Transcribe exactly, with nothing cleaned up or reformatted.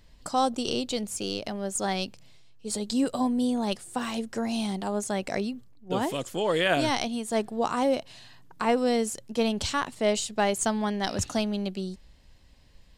called the agency and was like, he's like, you owe me like five grand. I was like, are you what? The fuck for? Yeah. Yeah. And he's like, well, I, I was getting catfished by someone that was claiming to be